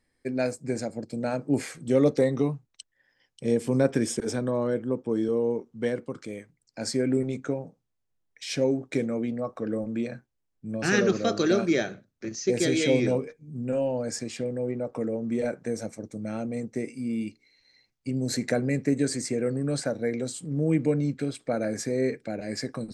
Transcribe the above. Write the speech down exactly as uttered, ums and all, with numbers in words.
Las desafortunadas, uf, yo lo tengo. Eh, fue una tristeza no haberlo podido ver porque ha sido el único show que no vino a Colombia. No se Ah, no fue a logró una, Colombia. Pensé que ese había show no, ido. no, ese show no vino a Colombia desafortunadamente y, y musicalmente ellos hicieron unos arreglos muy bonitos para ese, para ese concierto.